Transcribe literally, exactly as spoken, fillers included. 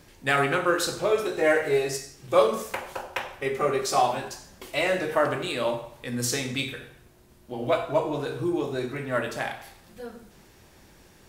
Now remember, suppose that there is both a protic solvent and a carbonyl in the same beaker. Well, what, what will the, who will the Grignard attack? The